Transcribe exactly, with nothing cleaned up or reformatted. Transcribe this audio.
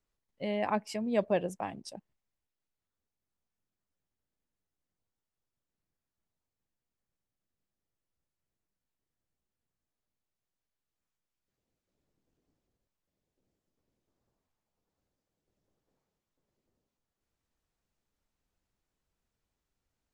e, akşamı yaparız bence.